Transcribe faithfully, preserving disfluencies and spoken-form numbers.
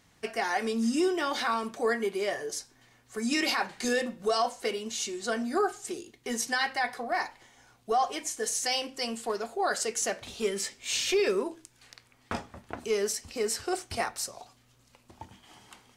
like that. I mean, you know how important it is for you to have good, well-fitting shoes on your feet. Is not that correct? Well, it's the same thing for the horse, except his shoe is his hoof capsule.